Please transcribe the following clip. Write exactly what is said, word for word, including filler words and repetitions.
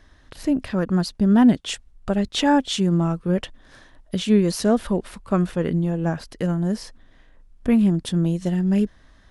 Think how it must be managed, but I charge you, Margaret, as you yourself hope for comfort in your last illness, bring him to me that I may